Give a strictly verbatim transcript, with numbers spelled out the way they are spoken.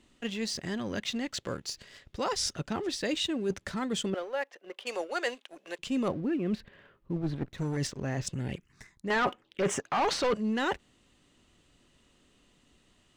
strategists and election experts, plus a conversation with Congresswoman-elect Nikema, Women, Nikema Williams, who was victorious last night. Now, it's also not